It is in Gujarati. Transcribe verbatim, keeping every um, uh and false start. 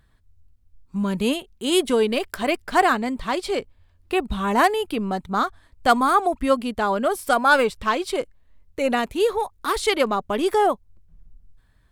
મને એ જોઈને ખરેખર આનંદ થાય છે કે ભાડાની કિંમતમાં તમામ ઉપયોગિતાઓનો સમાવેશ થાય છે. તેનાથી હું આશ્ચર્યમાં પડી ગયો!